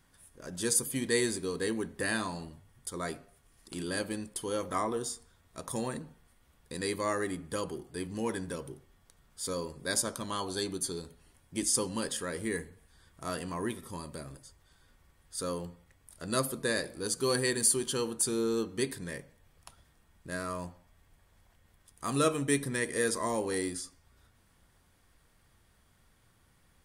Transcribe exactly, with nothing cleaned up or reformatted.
Uh, just a few days ago, they were down to like eleven, twelve dollars a coin, and they've already doubled. They've more than doubled. So that's how come I was able to get so much right here uh, in my Rika coin balance. So enough with that. Let's go ahead and switch over to BitConnect. Now, I'm loving BitConnect as always.